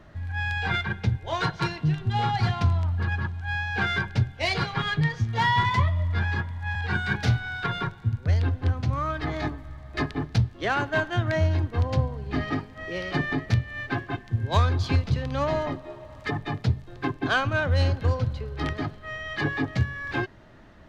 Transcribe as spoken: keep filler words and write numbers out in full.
Want you to know y'all, can you understand? When the morning gather the rainbow, yeah, yeah. Want you to know I'm a rainbow too.